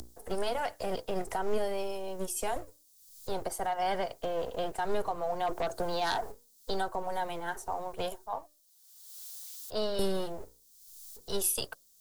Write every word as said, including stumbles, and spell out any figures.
primero el, el cambio de visión y empezar a ver eh, el cambio como una oportunidad y no como una amenaza o un riesgo. Y, y sí,